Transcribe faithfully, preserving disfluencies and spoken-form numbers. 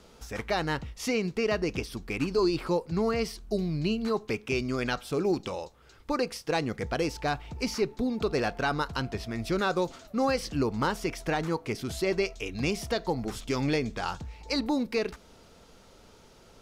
cercana, se entera de que su querido hijo no es un niño pequeño en absoluto. Por extraño que parezca, ese punto de la trama antes mencionado no es lo más extraño que sucede en esta combustión lenta. El búnker